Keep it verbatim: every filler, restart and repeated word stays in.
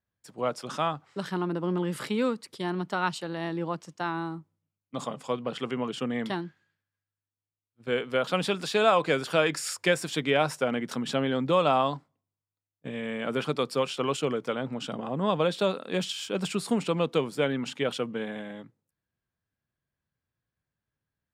סיפורי הצלחה. לכן לא מדברים על רווחיות, כי אין מטרה של לראות את ה... נכון, לפחות בשלבים הראשוניים. כן. ו- ועכשיו נשאלת את השאלה, אוקיי, אז יש לך איקס כסף שגייסת, נגיד חמישה מיליון דולר, אז יש לך את ההוצאות שאתה לא שולט עליהן, כמו שאמרנו, אבל יש, יש איזשהו סכום שאתה אומר, טוב, זה אני משקיע עכשיו ב...